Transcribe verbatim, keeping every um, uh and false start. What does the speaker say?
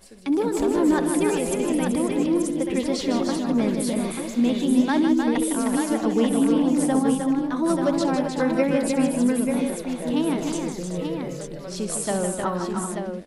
And also, I'm not serious because I don't use the traditional elements, making money, uh, awaiting, and so on, all of which are for various reasons can't. She's so, oh, she's so.